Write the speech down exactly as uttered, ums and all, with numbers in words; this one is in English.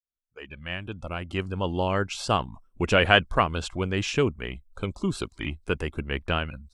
They demanded that I give them a large sum, which I had promised when they showed me, conclusively, that they could make diamonds.